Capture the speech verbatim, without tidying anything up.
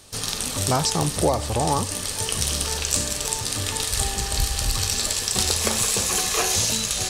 Là, sans poivron. Hein.